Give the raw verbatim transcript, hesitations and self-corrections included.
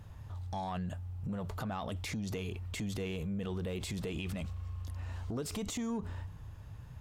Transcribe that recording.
on when it'll come out like Tuesday, Tuesday middle of the day, Tuesday evening. Let's get to